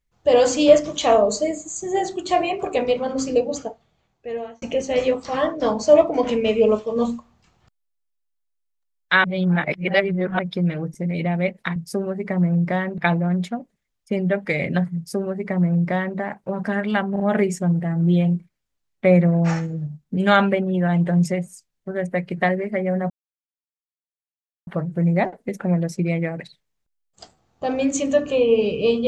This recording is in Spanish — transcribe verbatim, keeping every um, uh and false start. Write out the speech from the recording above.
Pero sí he escuchado, se, se, se escucha bien porque a mi hermano sí le gusta. Pero así que sea yo fan, no, solo como que medio lo conozco. Ay, no, es que también yo a quien me gustaría ir a ver, a su música me encanta, Caloncho, siento que, no sé, su música me encanta, o a Carla Morrison también, pero no han venido, entonces, pues hasta que tal vez haya una oportunidad, es como los iría yo a ver. También siento que ella